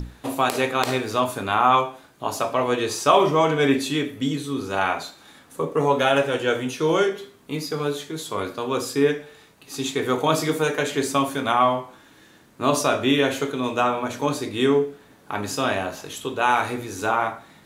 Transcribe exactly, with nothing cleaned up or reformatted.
Vamos fazer aquela revisão final. Nossa prova de São João de Meriti, Bisuzaço. Foi prorrogada até o dia vinte e oito e encerrou as inscrições. Então você que se inscreveu, conseguiu fazer a inscrição final, não sabia, achou que não dava, mas conseguiu. A missão é essa, estudar, revisar,